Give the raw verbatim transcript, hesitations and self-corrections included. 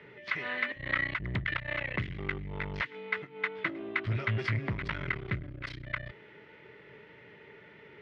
Pull up the thing, I'm turn up.